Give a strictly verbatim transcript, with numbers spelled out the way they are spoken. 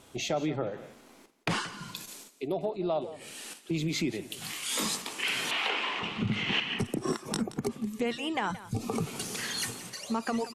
It shall be heard. Enoho Ilalo, please be seated. Belina. Makamu